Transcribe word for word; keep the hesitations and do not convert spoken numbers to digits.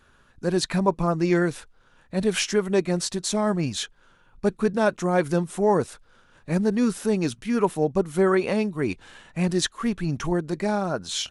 that has come upon the earth, and have striven against its armies, but could not drive them forth. And the new thing is beautiful but very angry, and is creeping toward the gods.